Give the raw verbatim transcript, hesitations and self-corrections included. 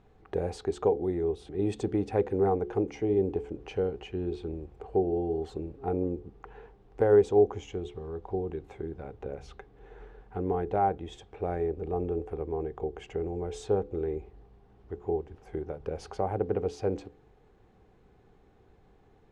desk. It's got wheels. It used to be taken around the country in different churches and halls, and, and various orchestras were recorded through that desk. And my dad used to play in the London Philharmonic Orchestra and almost certainly recorded through that desk. So I had a bit of a centre